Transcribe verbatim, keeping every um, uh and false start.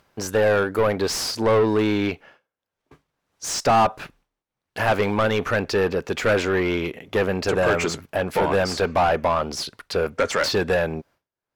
they're going to slowly stop having money printed at the Treasury given to, to them and for bonds. them to buy bonds to that's right. to then